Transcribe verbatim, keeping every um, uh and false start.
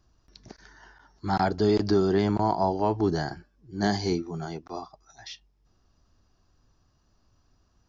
مردای دوره ما آقا بودن، نه حیوونای باغ و وحش.